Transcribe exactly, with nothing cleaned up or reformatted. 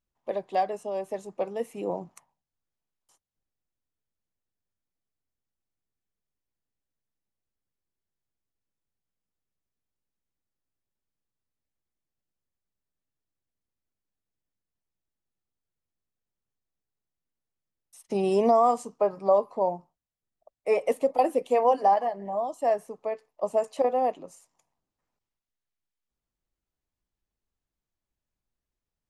Pero claro, eso debe ser súper lesivo. Sí, no, súper loco. Eh, es que parece que volaran, ¿no? O sea, es súper, o sea, es chévere verlos.